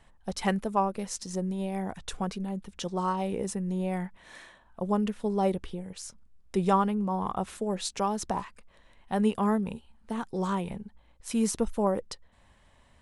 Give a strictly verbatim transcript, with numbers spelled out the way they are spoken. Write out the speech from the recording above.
A tenth of August is in the air, a twenty-ninth of July is in the air. A wonderful light appears. The yawning maw of force draws back, and the army, that lion, sees before it